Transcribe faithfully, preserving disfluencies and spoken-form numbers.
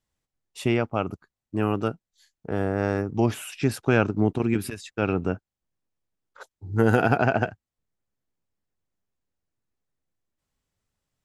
Şey yapardık. Ne orada? Ee, boş su şişesi koyardık. Motor gibi ses çıkarırdı.